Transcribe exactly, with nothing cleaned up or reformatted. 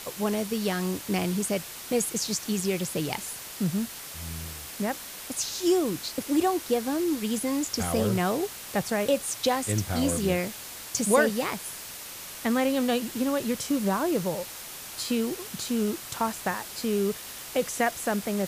one of the young men, he said, Miss, it's just easier to say yes. Mm-hmm. Mm. Yep. It's huge. If we don't give them reasons to Power. say no, that's right. It's just easier to Worth. say yes. And letting them know, you know what, you're too valuable to to toss that, to accept something that